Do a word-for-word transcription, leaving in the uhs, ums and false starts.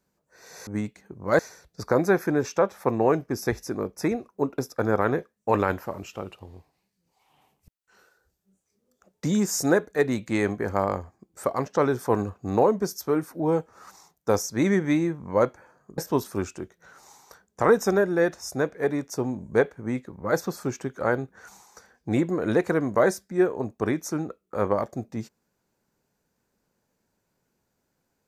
Week weiter. Das Ganze findet statt von neun bis sechzehn Uhr zehn und ist eine reine Online-Veranstaltung. Die SnapEddy GmbH veranstaltet von neun bis zwölf Uhr das W W W Web Weißwurstfrühstück. Traditionell lädt SnapEddy zum Web Week Weißwurstfrühstück ein. Neben leckerem Weißbier und Brezeln erwarten dich